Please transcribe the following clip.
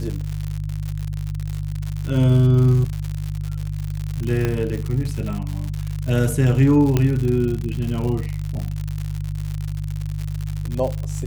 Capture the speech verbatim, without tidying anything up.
Euh, les, les connus, c'est là. Euh, c'est Rio, Rio de, de Janeiro, je pense. Non, c'est